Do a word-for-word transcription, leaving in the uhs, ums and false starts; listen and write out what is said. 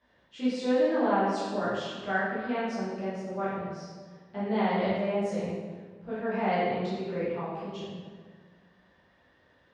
She stood in the latticed porch, dark and handsome against the whiteness, and then, advancing, put her head into the great hall kitchen.